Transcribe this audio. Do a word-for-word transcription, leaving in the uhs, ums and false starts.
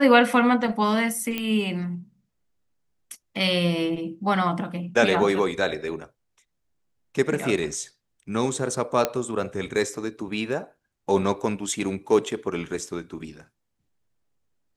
De igual forma te puedo decir, eh, bueno, otro que, Dale, mira voy, otro, voy, dale, de una. ¿Qué mira otro. prefieres? ¿No usar zapatos durante el resto de tu vida o no conducir un coche por el resto de tu vida?